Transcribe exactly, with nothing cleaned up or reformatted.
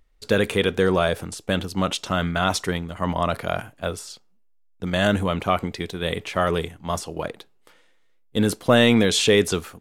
dedicated their life and spent as much time mastering the harmonica as the man who I'm talking to today, Charlie Musselwhite. In his playing, there's shades of